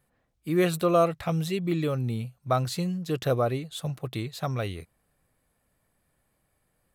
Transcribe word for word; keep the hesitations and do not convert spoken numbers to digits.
U S dollar थामजि बिलियननि बांसिन जोथोबारि सम्फथि सामलायो।